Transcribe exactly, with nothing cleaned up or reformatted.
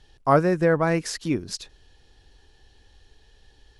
Are they thereby excused?